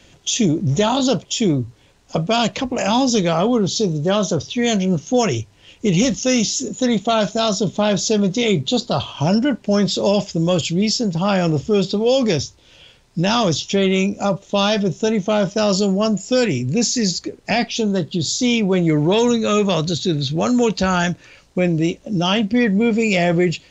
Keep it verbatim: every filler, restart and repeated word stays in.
two. The Dow's up two. About a couple of hours ago, I would have said the Dow's up three hundred forty. It hit thirty-five thousand five hundred seventy-eight, just one hundred points off the most recent high on the first of August. Now it's trading up five at thirty-five thousand one hundred thirty. This is action that you see when you're rolling over. I'll just do this one more time. When the nine-period moving average